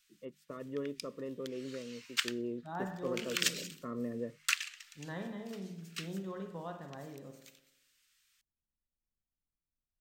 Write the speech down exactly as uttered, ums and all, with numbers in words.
एक सात जोड़ी कपड़े तो ले ही जाएंगे क्योंकि किसको पता सामने आ जाए। नहीं नहीं तीन जोड़ी बहुत है भाई।